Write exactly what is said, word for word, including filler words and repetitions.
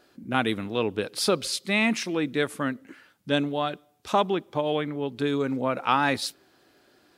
not even a little bit, substantially different than what public polling will do and what I